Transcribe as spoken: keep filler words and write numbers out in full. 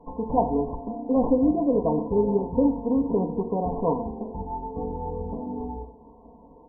Escuchadme, la semilla del Evangelio fue escrito en tu corazón.